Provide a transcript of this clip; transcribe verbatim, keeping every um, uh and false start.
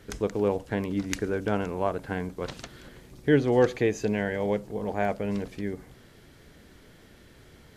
This look a little kind of easy because I've done it a lot of times, but here's the worst case scenario. What what will happen if you